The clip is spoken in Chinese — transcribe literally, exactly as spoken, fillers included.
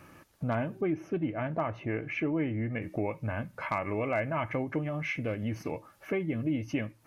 南卫斯理安大学是位于美国南卡罗来纳州中央市的一所非营利性